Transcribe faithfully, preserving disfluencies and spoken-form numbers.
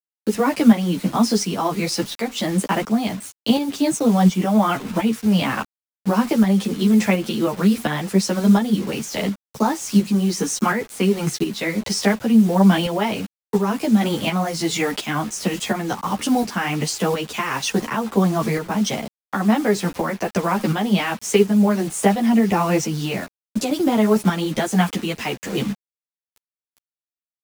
With Rocket Money, you can also see all of your subscriptions at a glance and cancel the ones you don't want right from the app. Rocket Money can even try to get you a refund for some of the money you wasted. Plus, you can use the Smart Savings feature to start putting more money away. Rocket Money analyzes your accounts to determine the optimal time to stow away cash without going over your budget. Our members report that the Rocket Money app saved them more than seven hundred dollars a year. Getting better with money doesn't have to be a pipe dream.